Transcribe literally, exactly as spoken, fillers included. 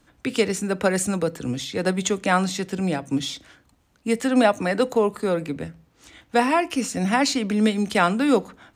Bir keresinde parasını batırmış ya da birçok yanlış yatırım yapmış. Yatırım yapmaya da korkuyor gibi. Ve herkesin her şeyi bilme imkanı da yok.